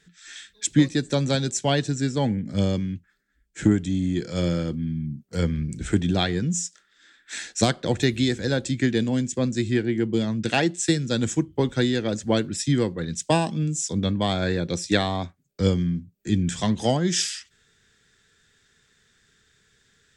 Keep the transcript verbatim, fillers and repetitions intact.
spielt jetzt dann seine zweite Saison ähm, für die ähm, ähm, für die Lions. Sagt auch der G F L-Artikel, der neunundzwanzigjährige begann dreizehn seine Football-Karriere als Wide Receiver bei den Spartans und dann war er ja das Jahr ähm, in Frankreich.